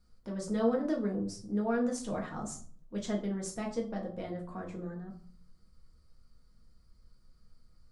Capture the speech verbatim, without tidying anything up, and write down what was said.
There was no one in the rooms, nor in the storehouse, which had been respected by the band of Quadramana.